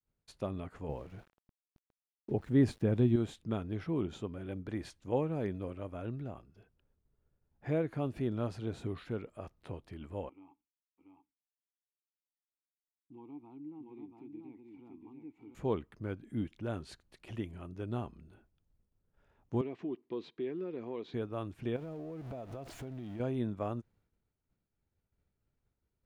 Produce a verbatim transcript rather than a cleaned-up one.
stanna kvar. Och visst är det just människor som är en bristvara i norra Värmland. Här kan finnas resurser att ta tillvara. Norra Värmland är inte direkt främmande för folk med utländskt klingande namn. Våra fotbollsspelare har sedan flera år bäddat för nya invandrare.